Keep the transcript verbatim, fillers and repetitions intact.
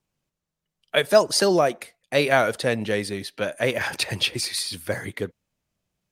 It felt still like eight out of ten Jesus, but eight out of ten Jesus is very good.